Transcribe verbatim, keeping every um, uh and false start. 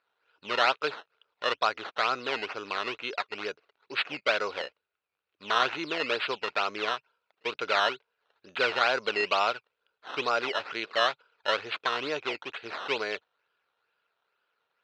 مراکش اور پاکستان میں مسلمانوں کی اقلیت اس کی پیرو ہے۔ ماضی میں میسوپوٹامیہ، پرتگال، جزائر بلیبار، شمالی افریقہ اور ہسپانیہ کے کچھ حصوں میں